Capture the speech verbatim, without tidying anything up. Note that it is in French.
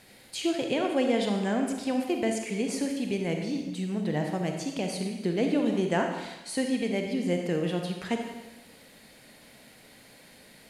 Et un voyage en Inde qui ont fait basculer Sophie Benabi du monde de l'informatique à celui de l'Ayurveda. Sophie Benabi, vous êtes aujourd'hui prête